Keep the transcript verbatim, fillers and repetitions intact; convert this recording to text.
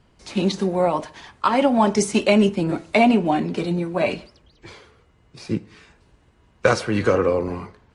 Change the world. I don't want to see anything or anyone get in your way. You see, that's where you got it all wrong.